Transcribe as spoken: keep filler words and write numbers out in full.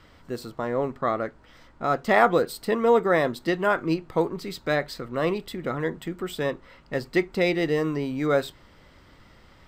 this is my own product. Uh, tablets, ten milligrams, did not meet potency specs of ninety-two to one hundred two percent as dictated in the U S